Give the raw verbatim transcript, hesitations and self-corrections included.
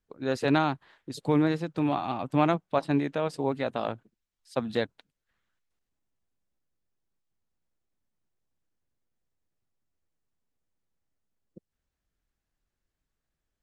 जैसे ना स्कूल में जैसे तुम तुम्हारा पसंदीदा वो क्या था, सब्जेक्ट?